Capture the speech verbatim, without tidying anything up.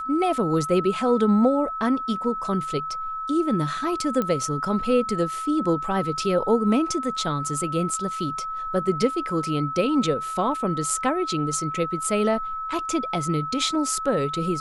Never was there beheld a more unequal conflict. Even the height of the vessel compared to the feeble privateer augmented the chances against Lafitte, but the difficulty and danger, far from discouraging this intrepid sailor, acted as an additional spur to his